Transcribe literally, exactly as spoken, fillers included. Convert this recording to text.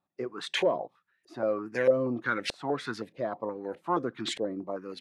it was twelve. So their own kind of sources of capital were further constrained by those